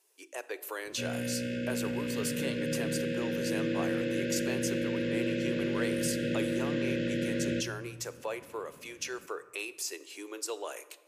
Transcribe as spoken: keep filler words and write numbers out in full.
The epic franchise. As a ruthless king attempts to build his empire at the expense of the remaining human race, a young ape begins a journey to fight for a future for apes and humans alike.